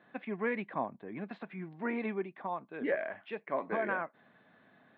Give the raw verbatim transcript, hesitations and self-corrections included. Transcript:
stuff you really can't do. You know, the stuff you really, really can't do. Yeah, just can't do. Put an yeah. arrow,